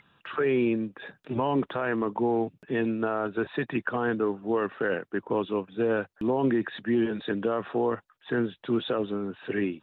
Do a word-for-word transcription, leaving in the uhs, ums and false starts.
trained long time ago in uh, the city kind of warfare because of their long experience in Darfur since two thousand three.